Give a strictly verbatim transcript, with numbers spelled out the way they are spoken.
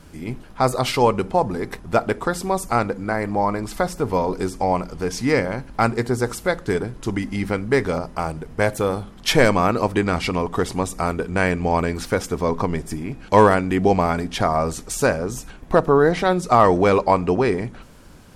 has assured the public that the Christmas and Nine Mornings Festival is on this year and it is expected to be even bigger and better. Chairman of the National Christmas and Nine Mornings Festival Committee, Orandi Bomani Charles, says preparations are well underway.